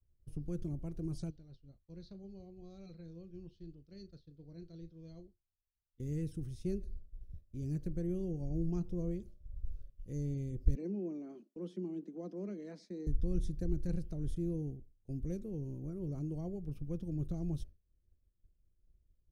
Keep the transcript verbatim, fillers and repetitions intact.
por supuesto, en la parte más alta de la ciudad. Por esa bomba vamos a dar alrededor de unos ciento treinta, ciento cuarenta litros de agua, que es suficiente, y en este periodo aún más todavía. Eh, esperemos en las próximas veinticuatro horas que ya se, todo el sistema esté restablecido completo, bueno, dando agua, por supuesto, como estábamos haciendo.